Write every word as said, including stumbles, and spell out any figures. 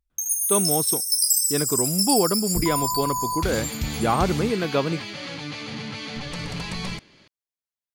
சுத்த மோசம். எனக்கு ரொம்ப உடம்பு முடியாம போனப்ப கூட யாருமே என்ன கவனி